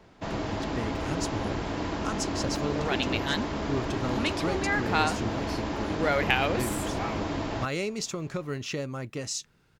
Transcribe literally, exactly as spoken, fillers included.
big and small, unsuccessful running man, who have developed Coming to America, Roadhouse. Wow. My aim is to uncover and share my guests'